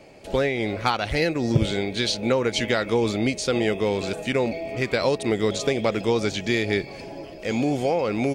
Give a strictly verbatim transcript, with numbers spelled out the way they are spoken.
Explain how to handle losing. Just know that you got goals and meet some of your goals. If you don't hit that ultimate goal, just think about the goals that you did hit and move on. Move